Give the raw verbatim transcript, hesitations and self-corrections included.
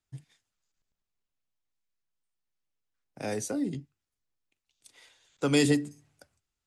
É isso aí. Também a gente.